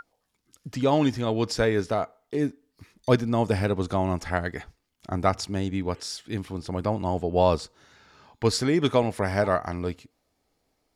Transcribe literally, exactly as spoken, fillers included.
the only thing I would say is that it, I didn't know if the header was going on target. And that's maybe what's influenced him. I don't know if it was. But Saliba's going for a header and like